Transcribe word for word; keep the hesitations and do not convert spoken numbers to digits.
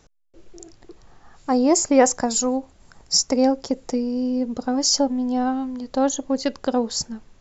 а если я скажу стрелки ты бросил меня мне тоже будет грустно